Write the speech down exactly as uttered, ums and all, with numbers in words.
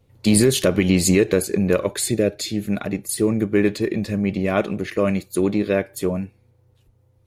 Dieses stabilisiert das in der oxidativen Addition gebildete Intermediat und beschleunigt so die Reaktion.